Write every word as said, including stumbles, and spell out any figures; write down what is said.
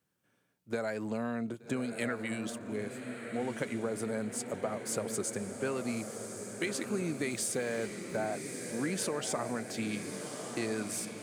that I learned doing interviews with Molokai residents about self-sustainability. Basically, they said that resource sovereignty is